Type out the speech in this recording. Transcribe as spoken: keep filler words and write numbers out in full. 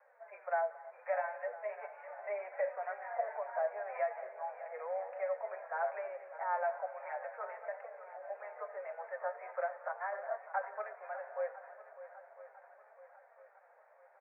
cifras grandes de, de personas con contagio de V I H. No, quiero, quiero comentarle a la comunidad de Florencia que en ningún momento tenemos esas cifras tan altas, así por encima les puedo.